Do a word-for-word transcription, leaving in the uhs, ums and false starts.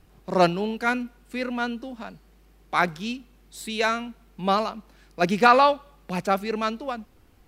renungkan firman Tuhan. Pagi, siang, malam. Lagi galau, baca firman Tuhan.